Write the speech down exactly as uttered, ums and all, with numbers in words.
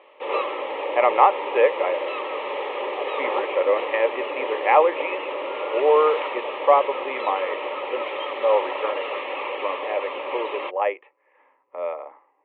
And I'm not sick. I, I'm not feverish. I don't have, it's either allergies or it's probably my sense of smell returning from having COVID light uh,